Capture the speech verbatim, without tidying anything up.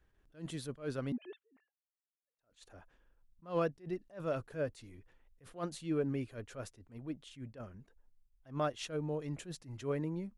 Don't you suppose I'm in... touched her. Moa, did it ever occur to you, if once you and Miko trusted me, which you don't, I might show more interest in joining you?